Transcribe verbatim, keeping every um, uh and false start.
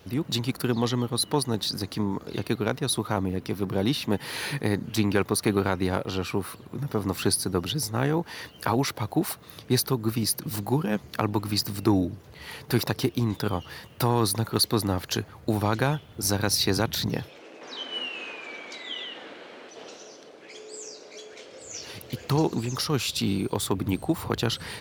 dzięki którym możemy rozpoznać, z jakim, jakiego radia słuchamy, jakie wybraliśmy. Dżingiel Polskiego Radia Rzeszów na pewno wszyscy dobrze znają, a u szpaków jest to gwizd w górę albo gwizd w dół. To ich takie intro, to znak rozpoznawczy. Uwaga, zaraz się zacznie. I to w większości osobników, chociaż